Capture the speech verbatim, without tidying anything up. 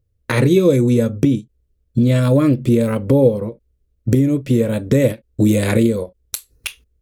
aryo i wi abic nyawang pyera aboro bino pyera adek wiye aryo.